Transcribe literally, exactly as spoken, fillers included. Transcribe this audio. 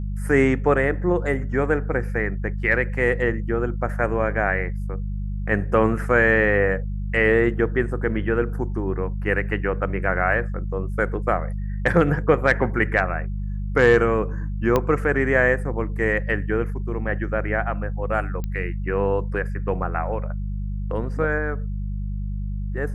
Si, por ejemplo, el yo del presente quiere que el yo del pasado haga eso, entonces eh, yo pienso que mi yo del futuro quiere que yo también haga eso. Entonces, tú sabes, es una cosa complicada ahí. Pero yo preferiría eso porque el yo del futuro me ayudaría a mejorar lo que yo estoy haciendo mal ahora. Entonces,